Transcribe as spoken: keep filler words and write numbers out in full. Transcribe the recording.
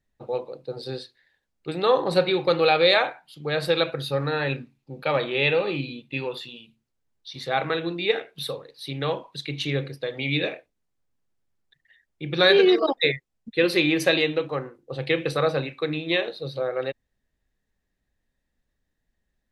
tampoco. Entonces, pues no, o sea, digo, cuando la vea, pues, voy a ser la persona, el, un caballero y digo, si, si se arma algún día, pues sobre. Si no, pues qué chido que está en mi vida. Y pues la neta, Sí, te digo digo, que quiero seguir saliendo con, o sea, quiero empezar a salir con niñas, o sea, la neta.